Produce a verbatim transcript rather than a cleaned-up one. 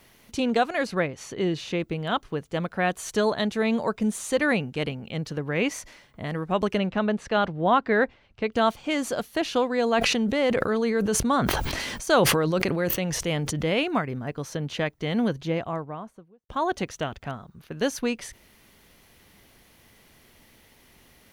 Teen governor's race is shaping up, with Democrats still entering or considering getting into the race. And Republican incumbent Scott Walker kicked off his official re-election bid earlier this month. So for a look at where things stand today, Marty Michelson checked in with J R Ross of Politics dot com for this week's